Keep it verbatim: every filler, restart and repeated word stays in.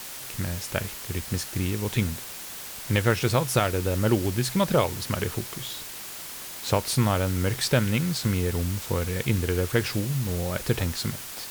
med sterkt rytmisk driv og tyngde. Men i første sats er det det melodiske materialet som er i fokus. Satsen har en mørk stemning som gir rom for indre refleksjon og ettertenksomhet.